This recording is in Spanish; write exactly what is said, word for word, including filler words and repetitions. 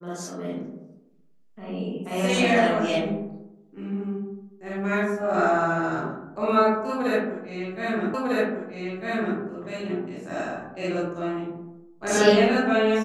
más o menos. Ahí, ahí vas a Sí, estar algo bien. así. Ujú. De marzo a como a octubre, porque yo creo en octubre, porque yo creo en octubre ya empieza el otoño. Bueno, ya Sí. el otoño